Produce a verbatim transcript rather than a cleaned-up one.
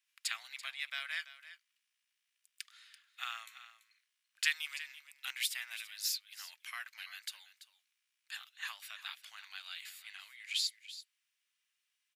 tell anybody about it. Um, didn't even understand that it was, you know, a part of my mental health at that point in my life. You know, you're just, you're just